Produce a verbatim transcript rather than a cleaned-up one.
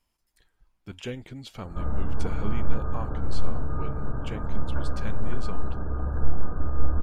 The Jenkins family moved to Helena, Arkansas when Jenkins was ten years old.